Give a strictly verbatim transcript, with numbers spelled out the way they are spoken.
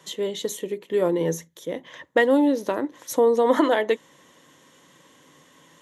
alışverişe sürüklüyor ne yazık ki. Ben o yüzden son zamanlarda